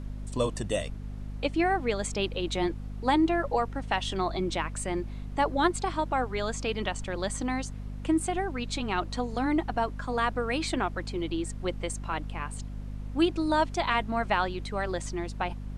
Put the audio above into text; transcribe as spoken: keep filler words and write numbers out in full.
Flow today. If you're a real estate agent, lender, or professional in Jackson that wants to help our real estate investor listeners, consider reaching out to learn about collaboration opportunities with this podcast. We'd love to add more value to our listeners by